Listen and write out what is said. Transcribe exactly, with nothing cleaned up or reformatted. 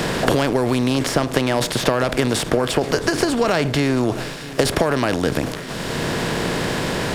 point where we need something else to start up in the sports world. This is what I do as part of my living.